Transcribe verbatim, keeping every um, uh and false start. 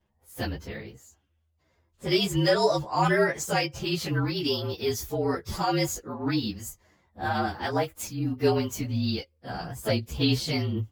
cemeteries. Today's Medal of Honor citation reading is for Thomas Reeves. Uh, I like to go into the uh, citation